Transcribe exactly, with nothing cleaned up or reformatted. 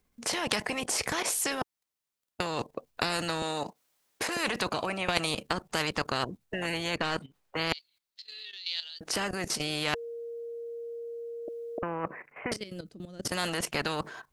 じゃあ逆に地下室は、あの、プールとかお庭にあったりとかする家があって、プールやらジャグジーや、主人の友達なんですけど、